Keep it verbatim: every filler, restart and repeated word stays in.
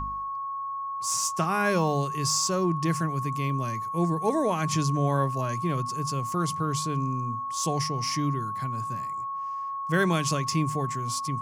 style is so different with a game like Over Overwatch is more of like, you know, it's it's a first person social shooter kind of thing. Very much like Team Fortress, Team